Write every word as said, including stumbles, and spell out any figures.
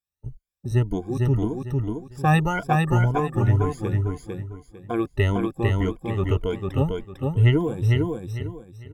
যে বহুতো লোক সাইবাৰ আক্ৰমণৰ বলি হৈছে আৰু তেওঁলোকৰ ব্যক্তিগত তথ্য হেৰুৱাইছে।